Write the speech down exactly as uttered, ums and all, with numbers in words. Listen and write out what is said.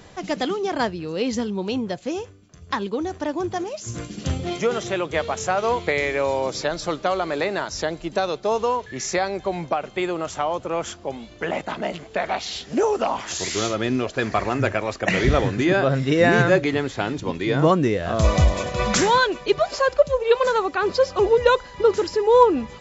A Catalunya Ràdio és el moment de fer alguna pregunta més? Yo no sé lo que ha pasado, pero se han soltado la melena, se han quitado todo y se han compartido unos a otros completamente desnudos. Afortunadament no estem parlant de Carles Capdevila, bon dia. Bon dia. Ni de Guillem Sans, bon dia. Bon dia. Oh. Joan, he pensat que podríem anar de vacances a algun lloc del tercer món.